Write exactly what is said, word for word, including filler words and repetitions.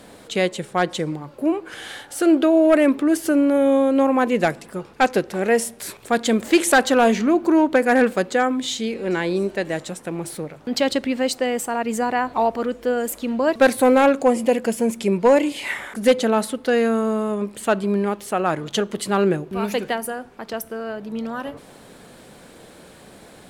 Ceea ce facem acum sunt două ore în plus în norma didactică. Atât. În rest, facem fix același lucru pe care îl făceam și înainte de această măsură. În ceea ce privește salarizarea, au apărut schimbări? Personal, consider că sunt schimbări. zece la sută s-a diminuat salariul, cel puțin al meu. Vă afectează această diminuare?